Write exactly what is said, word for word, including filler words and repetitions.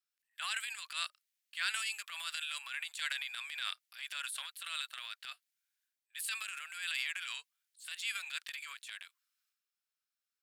Darwin ఒక canoeing ప్రమాదంలో మరణించాడని నమ్మిన ఐదారు సంవత్సరాల తర్వాత డిసెంబరు రెండు వేల ఏడులో సజీవంగా తిరిగి వచ్చాడు.